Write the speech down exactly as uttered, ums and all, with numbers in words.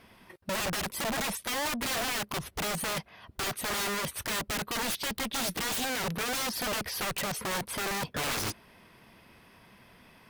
Na Brce bude stejně drahé jako v Praze, placená městská parkoviště totiž zdraží na dvojnásobek současné ceny.